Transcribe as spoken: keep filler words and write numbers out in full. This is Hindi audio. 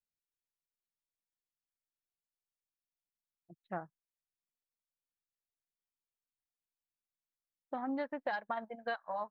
अच्छा। तो हम जैसे चार पांच दिन का ऑफ